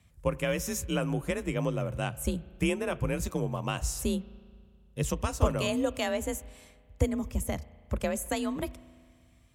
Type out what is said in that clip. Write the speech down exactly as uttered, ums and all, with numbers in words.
Porque a veces las mujeres, digamos la verdad, sí. tienden a ponerse como mamás. Sí. ¿Eso pasa Porque o no? Porque es lo que a veces tenemos que hacer. Porque a veces hay hombres que